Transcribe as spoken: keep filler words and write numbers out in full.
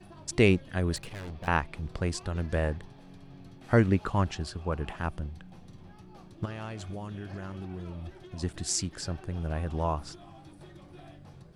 state, I was carried back and placed on a bed, hardly conscious of what had happened. My eyes wandered round the room as if to seek something that I had lost.